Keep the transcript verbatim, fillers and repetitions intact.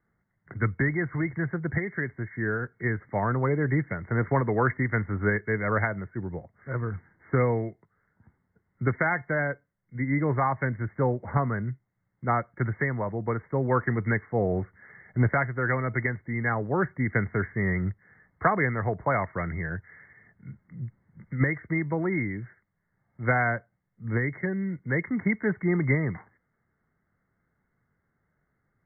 The biggest weakness of the Patriots this year is far and away their defense, and it's one of the worst defenses they, they've ever had in the Super Bowl. Ever. So the fact that the Eagles' offense is still humming, not to the same level, but it's still working with Nick Foles, and the fact that they're going up against the now worst defense they're seeing, probably in their whole playoff run here, makes me believe that they can they can keep this game a game.